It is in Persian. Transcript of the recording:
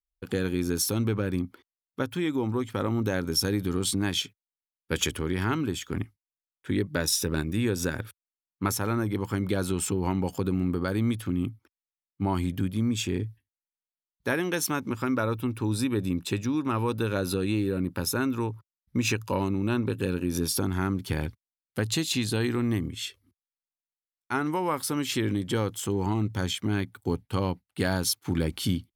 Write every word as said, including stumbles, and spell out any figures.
قرقیزستان ببریم و توی گمرک برامون دردسری درست نشه. و چطوری حملش کنیم؟ توی بسته‌بندی یا ظرف؟ مثلا اگه بخوایم گز و سوهان با خودمون ببریم میتونیم؟ ماهی دودی میشه؟ در این قسمت میخوایم براتون توضیح بدیم چجور مواد غذایی ایرانی پسند رو میشه قانوناً به قرقیزستان حمل کرد و چه چیزایی رو نمیشه. انواع و اقسام شیرینیجات، سوهان، پشمک، قطاب، گز، پولکی